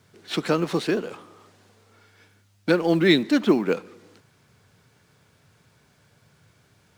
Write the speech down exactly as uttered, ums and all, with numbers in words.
så kan du få se det. Men om du inte tror det,